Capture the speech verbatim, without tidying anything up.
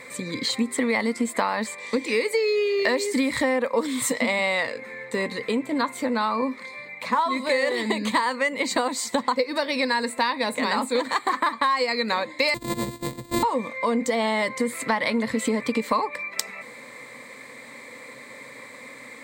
sind Schweizer Reality-Stars. Und die Ösi! Österreicher und äh, der international Calvin. Calvin ist auch stark. Der überregionale Stargast, genau. Meinst du? Ja, genau. Der. Oh, und äh, das wäre eigentlich unsere heutige Folge.